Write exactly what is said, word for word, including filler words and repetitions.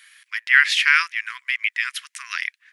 My dearest child, your note made me dance with delight.